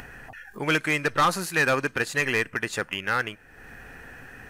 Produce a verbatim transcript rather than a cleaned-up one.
உங்களுக்கு இந்த ப்ராசஸில் ஏதாவது பிரச்சனைகள் ஏற்பட்டுச்சு அப்படின்னா நீ